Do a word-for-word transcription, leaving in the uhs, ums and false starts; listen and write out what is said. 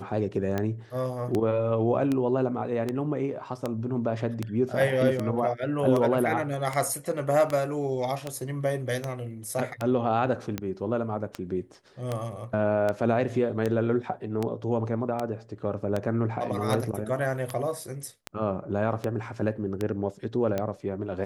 حاجه كده يعني. اه و... اه وقال له والله لما يعني اللي هم ايه حصل بينهم بقى شد كبير، ايوه فحلف ان ايوه، هو فقال قال له له انا والله فعلا لا، انا حسيت ان بهاء بقى له 10 سنين باين بعيد عن الساحه. قال له هقعدك في البيت والله لما قعدك في البيت. اه اه اه آه فلا عرف ي- ما لا له الحق ان هو هو ما كان ماضي عقد احتكار، فلا كان له الحق ان طبعا هو قعدة يطلع. التجارة يعني خلاص انسى. اه لا يعرف يعمل حفلات من غير موافقته، ولا يعرف يعمل اغاني